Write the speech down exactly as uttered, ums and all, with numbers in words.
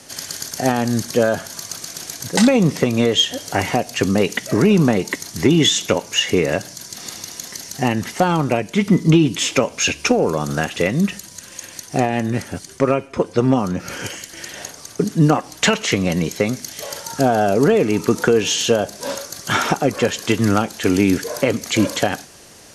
And uh, the main thing is I had to make remake these stops here, and found I didn't need stops at all on that end, and but I put them on not touching anything, uh, really, because uh, I just didn't like to leave empty tap